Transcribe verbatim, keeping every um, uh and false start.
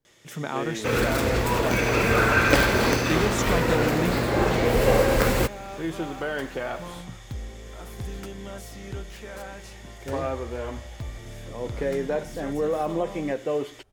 From outer space. These are the bearing caps. Okay. Five of them. Okay, that's and we're I'm looking at those.